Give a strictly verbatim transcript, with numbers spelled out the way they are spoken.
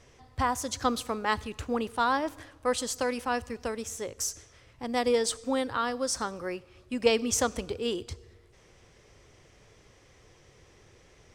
Passage comes from Matthew twenty-five, verses thirty-five through thirty-six. And that is, when I was hungry, you gave me something to eat.